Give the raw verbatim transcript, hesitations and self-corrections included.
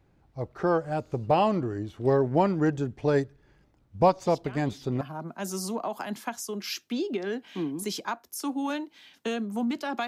occur at the boundaries where one rigid plate butts up against the haben. Also so auch einfach so ein Spiegel mhm. sich abzuholen, ähm, wo Mitarbeiter